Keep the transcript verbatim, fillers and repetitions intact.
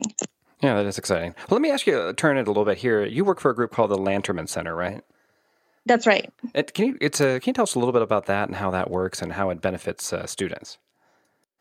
Yeah, that is exciting. Well, let me ask you, turn it a little bit here. You work for a group called the Lanterman Center, right? That's right. It, can you it's a, can you tell us a little bit about that and how that works and how it benefits uh, students?